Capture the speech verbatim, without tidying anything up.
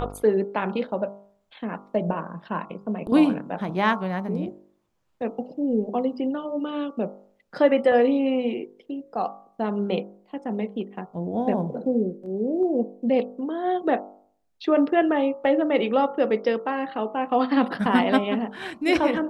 อบซื้อตามที่เขาแบบหาบใส่บ่าขายสมัยอุ้ก่อยนอะแบบหายากเลยนะตอนนี้แบบโอ้โหออริจินอลมากแบบเคยไปเจอที่ที่เกาะเสม็ดถ้าจำไม่ผิดค่ะโอ้แบบโอ้โหเด็ดมากแบบชวนเพื่อนไปไปเสม็ดอีกรอบเผื่อไปเจอป้าเขาป้าเขาหาบขายอะไรเงี้ยค่ะนี่คือเขาท